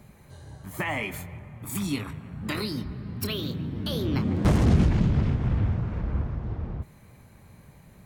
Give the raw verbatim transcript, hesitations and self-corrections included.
Vijf, vier, drie, twee, één.